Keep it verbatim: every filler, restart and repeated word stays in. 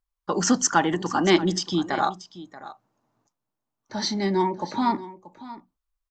嘘つかれるとかね、道聞いたら。私ね、なんかパン、